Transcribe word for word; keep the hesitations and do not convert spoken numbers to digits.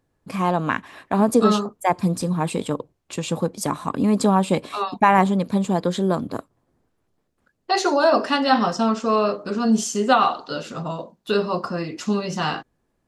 开了嘛，然后这个时候嗯再喷精华水就就是会比较好，因为精华水一嗯。般来说你喷出来都是冷的。但是我有看见好像说，比如说你洗澡的时候，最后可以冲一下，